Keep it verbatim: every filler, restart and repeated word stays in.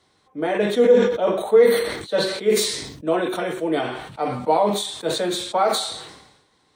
Magnitude, a quick just hits Northern California about the same spots